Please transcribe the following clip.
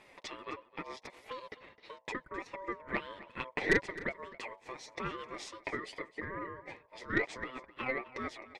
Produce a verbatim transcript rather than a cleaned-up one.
At his defeat, he took with him the rain and consequently to this day the seacoast of Uru is largely an arid desert.